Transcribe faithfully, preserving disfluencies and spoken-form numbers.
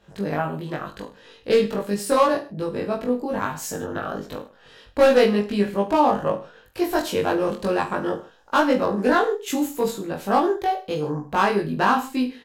Tutto era rovinato e il professore doveva procurarsene un altro. Poi venne Pirro Porro, che faceva l'ortolano. Aveva un gran ciuffo sulla fronte e un paio di baffi